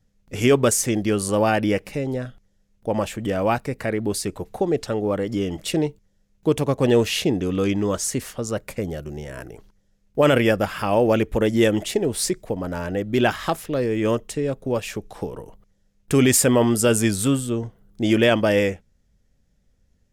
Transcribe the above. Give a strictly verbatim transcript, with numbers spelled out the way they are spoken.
Hiyo basi ndio zawadi ya Kenya kwa mashujaa wake karibu siku kumi tangu warejee nchini kutoka kwenye ushindi ulioinua sifa za Kenya duniani. Wanariadha hao waliporejea nchini usiku wa manane bila hafla yoyote ya kuwashukuru. Tulisema mzazi Zuzu ni yule ambaye